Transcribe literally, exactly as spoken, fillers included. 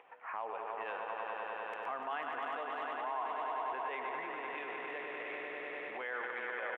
how it is. Our minds are so strong that they really do dictate where we go.